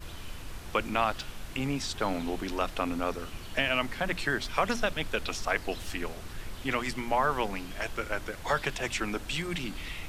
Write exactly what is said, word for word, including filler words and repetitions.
but not any stone will be left on another. And I'm kind of curious, how does that make that disciple feel? You know, he's marveling at the at the architecture and the beauty,